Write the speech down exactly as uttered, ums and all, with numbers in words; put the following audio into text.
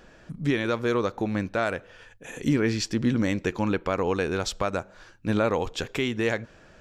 Viene davvero da commentare eh, irresistibilmente con le parole della spada nella roccia. Che idea